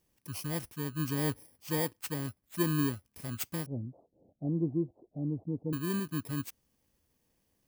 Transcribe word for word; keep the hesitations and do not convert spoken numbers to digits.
geschärft werden soll, sorgt zwar für mehr Transparenz. Angesichts eines nur von wenigen Trans